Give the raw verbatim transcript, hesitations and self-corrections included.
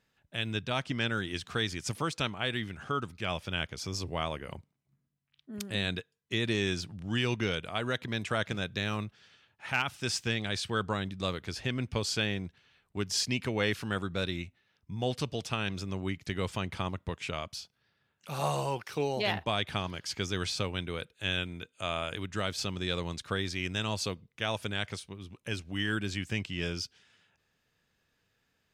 And the documentary is crazy. It's the first time I'd even heard of Galifianakis, so this is a while ago. Mm-hmm. And it is real good. I recommend tracking that down. Half this thing, I swear, Brian, you'd love it, because him and Posehn would sneak away from everybody multiple times in the week to go find comic book shops. Oh, cool. Yeah. And buy comics because they were so into it. And uh, it would drive some of the other ones crazy. And then also Galifianakis was as weird as you think he is.